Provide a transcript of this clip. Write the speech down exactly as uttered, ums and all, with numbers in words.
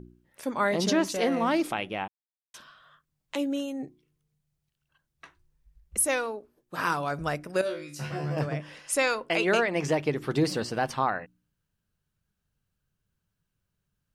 From R J. And just in life, I guess. I mean, so, wow, I'm like literally two months away. So, and I, you're I, an executive producer, so that's hard.